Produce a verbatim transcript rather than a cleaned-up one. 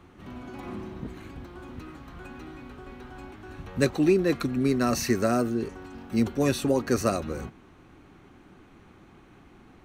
Na colina que domina a cidade, impõe-se o Alcazaba.